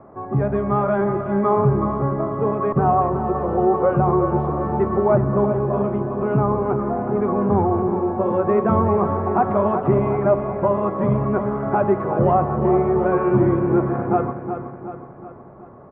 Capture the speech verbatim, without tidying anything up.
Il y a des marins qui mangent sur des nappes trop blanches, des poissons ruisselants, ils vous montrent des dents, à croquer la fortune, à décroisser la lune, à